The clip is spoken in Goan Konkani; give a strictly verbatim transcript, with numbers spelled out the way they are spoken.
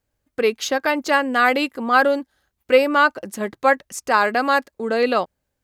प्रेक्षकांच्या नाडीक मारून प्रेमाक झटपट स्टारडमांत उडयलो.